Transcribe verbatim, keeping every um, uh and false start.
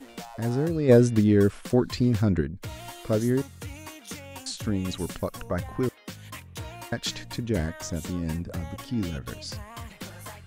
As early as the year fourteen hundred, clavier strings were plucked by quill, attached to jacks at the end of the key levers.